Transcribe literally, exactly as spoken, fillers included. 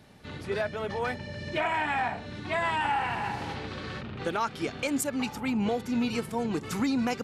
See that, Billy Boy? Yeah! Yeah! The Nokia N seventy-three multimedia phone with three megapixels.